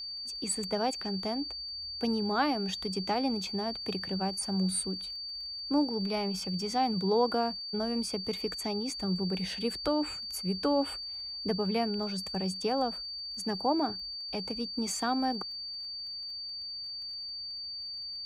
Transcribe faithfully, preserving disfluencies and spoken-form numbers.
и создавать контент, понимаем, что детали начинают перекрывать саму суть. Мы углубляемся в дизайн блога, становимся перфекционистом в выборе шрифтов, цветов, добавляем множество разделов. Знакомо? Это ведь не самое